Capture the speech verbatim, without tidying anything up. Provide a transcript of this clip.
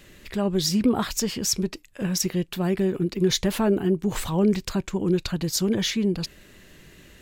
ich glaube siebenundachtzig ist mit äh, Sigrid Weigel und Inge Stephan ein Buch Frauenliteratur ohne Tradition erschienen. Das